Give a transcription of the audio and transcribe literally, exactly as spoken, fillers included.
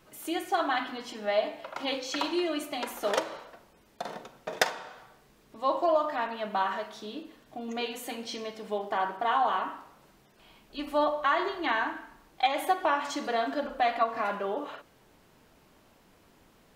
Se a sua máquina tiver, retire o extensor. Vou colocar a minha barra aqui com meio centímetro voltado para lá e vou alinhar essa parte branca do pé calcador